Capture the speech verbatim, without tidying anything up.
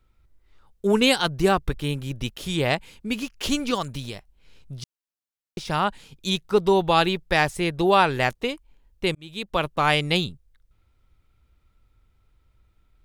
उ'नें अध्यापकें गी दिक्खियै मिगी खिंझ औंदी ऐ जि'नें मेरे शा इक-दो बारी पैसे दोहार लैते ते मिगी परताए नेईं।